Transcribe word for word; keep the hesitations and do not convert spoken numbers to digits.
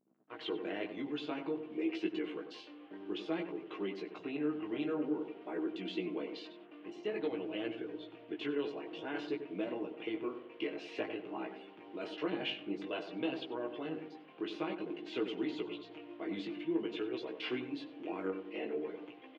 box or bag you recycle makes a difference. Recycling creates a cleaner, greener world by reducing waste. Instead of going to landfills, materials like plastic, metal, and paper get a second life. Less trash means less mess for our planet. Recycling conserves resources by using fewer materials like trees, water, and oil.